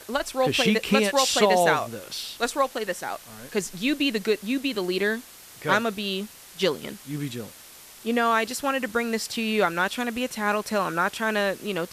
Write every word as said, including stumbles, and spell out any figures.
let's role play. Th- let's role play this out. This. Let's role play this out. Because right. you be the good. You be the leader. Okay. I'm gonna be Jillian. You be Jillian. You know, I just wanted to bring this to you. I'm not trying to be a tattletale. I'm not trying to, you know,